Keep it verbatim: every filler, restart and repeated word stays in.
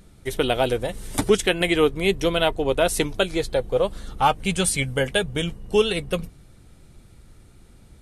इस पे लगा लेते हैं। कुछ करने की जरूरत नहीं है, जो मैंने आपको बताया सिंपल ये स्टेप करो। आपकी जो सीट बेल्ट है बिल्कुल एकदम